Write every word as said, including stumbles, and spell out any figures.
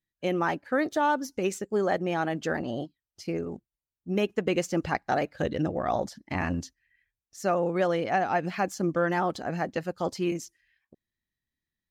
in my current jobs basically led me on a journey to make the biggest impact that I could in the world. And so really, I've had some burnout. I've had difficulties